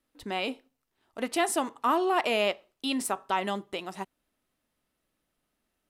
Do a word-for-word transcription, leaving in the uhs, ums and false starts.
mig. Och det känns som alla är insatta i någonting och så här.